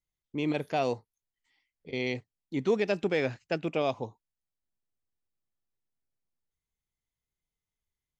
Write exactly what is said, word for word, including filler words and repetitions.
mi mercado. Eh, ¿y tú qué tal tu pega? ¿Qué tal tu trabajo?